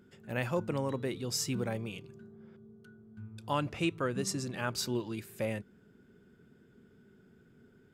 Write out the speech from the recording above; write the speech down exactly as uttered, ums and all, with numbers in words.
and I hope in a little bit you'll see what I mean. On paper, this is an absolutely fantastic